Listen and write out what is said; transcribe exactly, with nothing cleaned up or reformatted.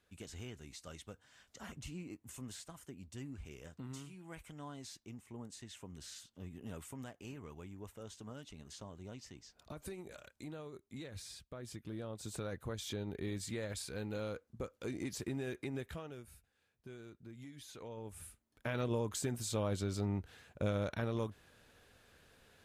you get to hear these days. But do you, from the stuff that you do hear, mm-hmm. do you recognise influences from the, you know, from that era where you were first emerging at the start of the eighties? I think, uh, you know, yes. Basically, the answer to that question is yes, and uh, but it's in the in the kind of the the use of analog synthesizers and uh, analog.